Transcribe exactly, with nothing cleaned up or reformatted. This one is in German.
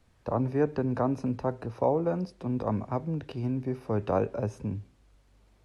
Dann wird den ganzen Tag gefaulenzt und am Abend gehen wir Feudal essen.